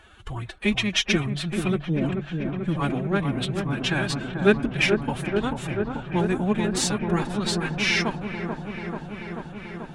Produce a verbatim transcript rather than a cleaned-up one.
Point. H H Jones and Philip Ward, who had already risen from their chairs, led the bishop off the platform, while the audience sat breathless and shocked.